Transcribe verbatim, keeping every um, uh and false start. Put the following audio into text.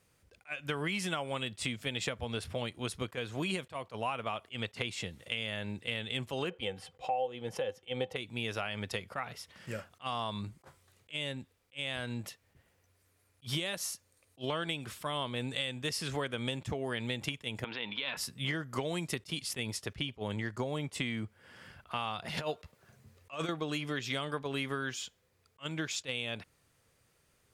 the reason I wanted to finish up on this point was because we have talked a lot about imitation, and and in Philippians, Paul even says, "Imitate me as I imitate Christ." Yeah. Um, and and yes, learning from, and and this is where the mentor and mentee thing comes in. Yes, you're going to teach things to people, and you're going to uh, help other believers, younger believers, understand